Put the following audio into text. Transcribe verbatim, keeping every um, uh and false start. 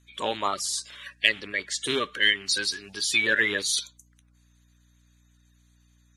Thomas and makes two appearances in the series.